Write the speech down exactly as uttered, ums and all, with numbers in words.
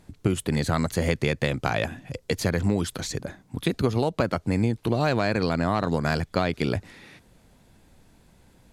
pysty, niin sä annat se heti eteenpäin ja et sä edes muista sitä. Mutta sitten kun sä lopetat, niin niin tulee aivan erilainen arvo näille kaikille.